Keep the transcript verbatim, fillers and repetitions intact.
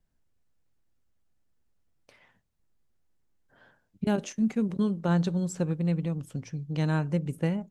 Ya çünkü bunun bence bunun sebebi ne biliyor musun? Çünkü genelde bize